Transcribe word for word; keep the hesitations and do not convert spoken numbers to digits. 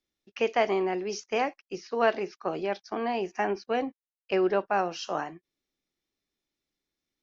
Bilketaren albisteak izugarrizko oihartzuna izan zuen Europa osoan.